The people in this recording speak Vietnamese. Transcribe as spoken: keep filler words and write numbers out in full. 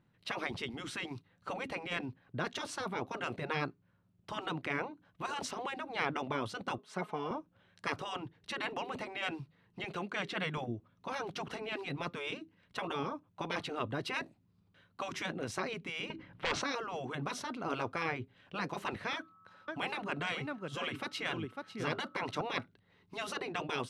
Trong hành trình mưu sinh, không ít thanh niên đã chót sa vào con đường tệ nạn. Thôn Nậm Cáng với hơn sáu mươi nóc nhà đồng bào dân tộc xa phó, cả thôn chưa đến bốn mươi thanh niên, nhưng thống kê chưa đầy đủ, có hàng chục thanh niên nghiện ma túy, trong đó có ba trường hợp đã chết. Câu chuyện ở xã Y Tý và xã A Lù, huyện Bát Sát ở Lào Cai lại có phần khác. Mấy năm gần đây, du lịch phát triển, giá đất tăng chóng mặt, nhiều gia đình đồng bào dân